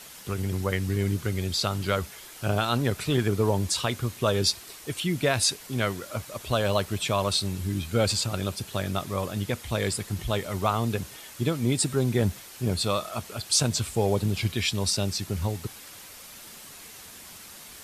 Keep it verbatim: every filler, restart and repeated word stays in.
bringing in Wayne Rooney, bringing in Sandro. Uh, and, you know, clearly they were the wrong type of players. If you get, you know, a, a player like Richarlison who's versatile enough to play in that role, and you get players that can play around him, you don't need to bring in, you know, so a, a centre forward in the traditional sense who can hold the